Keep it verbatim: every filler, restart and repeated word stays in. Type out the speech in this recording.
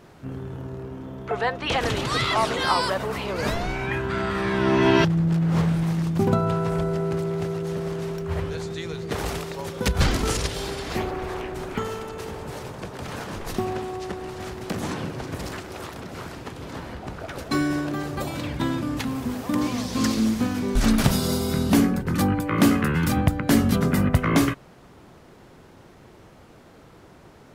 Prevent the enemy from harming our rebel hero. This deal is getting us over.